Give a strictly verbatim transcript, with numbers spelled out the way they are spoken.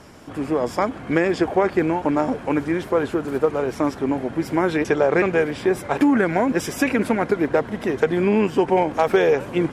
Toujours ensemble, mais je crois que nous, on, a, on ne dirige pas les choses de l'état dans le sens que nous, on puisse manger. C'est la raison des richesses à tout le monde et c'est ce que nous sommes en train d'appliquer. C'est-à-dire nous nous occupons à faire une